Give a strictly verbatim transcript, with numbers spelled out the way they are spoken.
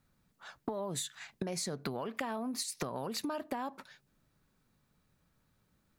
Πώς? Μέσω του All Counts στο All Smart App